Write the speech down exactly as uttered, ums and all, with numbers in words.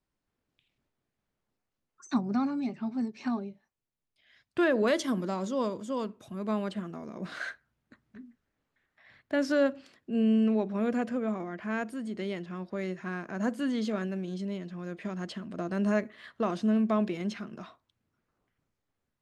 我抢不到他们演唱会的票耶。对，我也抢不到，是我是我朋友帮我抢到的。但是，嗯，我朋友他特别好玩儿，他自己的演唱会，他啊他自己喜欢的明星的演唱会的票他抢不到，但他老是能帮别人抢到。